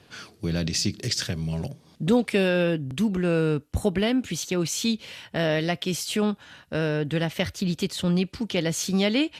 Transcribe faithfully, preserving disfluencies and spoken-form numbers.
où elle a des cycles extrêmement longs. Donc, euh, double problème, puisqu'il y a aussi euh, la question euh, de la fertilité de son époux qu'elle a signalée.